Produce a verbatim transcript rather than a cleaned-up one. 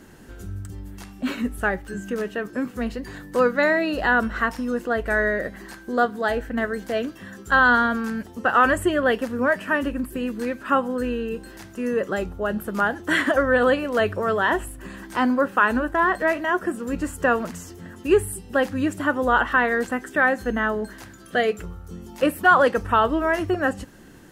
Sorry if this is too much information, but we're very um, happy with like our love life and everything. Um, but honestly, like if we weren't trying to conceive, we would probably do it like once a month, really, like or less. And we're fine with that right now because we just don't. We used like we used to have a lot higher sex drives, but now like it's not like a problem or anything. That's just